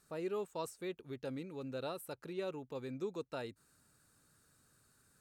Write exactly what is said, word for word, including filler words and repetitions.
Pyrophosphate vitamin ಒಂದರ ಸಕ್ರಿಯಾ ರೂಪವೆಂದೂ ಗೊತ್ತಾಯಿತು.